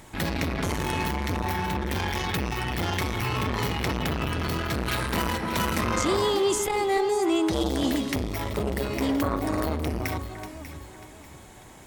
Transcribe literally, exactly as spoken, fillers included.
小さな胸に